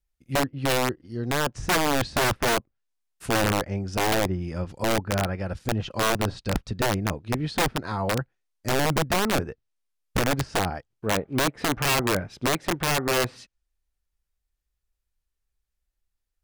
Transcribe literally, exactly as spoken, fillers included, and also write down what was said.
you're you're you're not setting yourself up for anxiety of, oh God, I got to finish all this stuff today. No, give yourself an hour and then be done with it. Put it aside. Right. Make some progress. Make some progress.